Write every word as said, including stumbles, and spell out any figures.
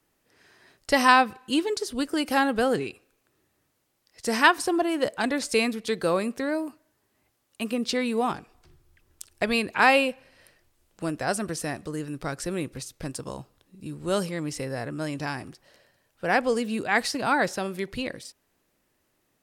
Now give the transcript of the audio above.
to have even just weekly accountability, to have somebody that understands what you're going through and can cheer you on. I mean, I one thousand percent believe in the proximity principle. You will hear me say that a million times. But I believe you actually are some of your peers.